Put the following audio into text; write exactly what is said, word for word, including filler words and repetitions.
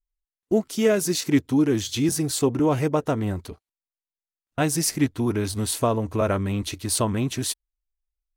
O que as Escrituras dizem sobre o arrebatamento? As Escrituras nos falam claramente que somente os